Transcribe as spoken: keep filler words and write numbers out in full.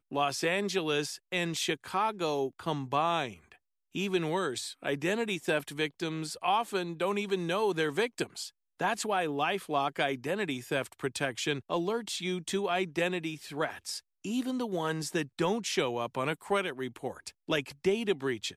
Los Angeles and Chicago combined. Even worse, identity theft victims often don't even know they're victims. That's why LifeLock Identity Theft Protection alerts you to identity threats, even the ones that don't show up on a credit report, like data breaches,